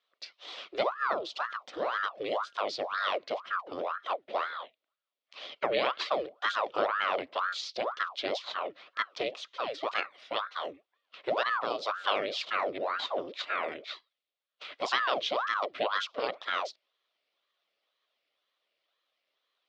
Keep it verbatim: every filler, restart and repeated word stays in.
Then most of the time, it's there's a lot of people out there. We also have a lot of stages how it takes place without fun. That is a very strong wild charge. As I mentioned in the previous broadcast,